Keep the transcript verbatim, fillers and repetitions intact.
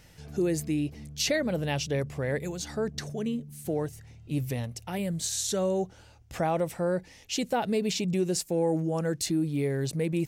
who is the chairman of the National Day of Prayer. It was her twenty-fourth event. I am so proud of her. She thought maybe she'd do this for one or two years, maybe